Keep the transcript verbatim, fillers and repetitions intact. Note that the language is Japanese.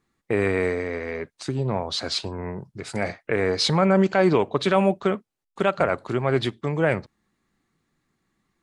えー、次の写真ですね、えー、しまなみ海道、こちらも蔵から車でじゅっぷんぐらいの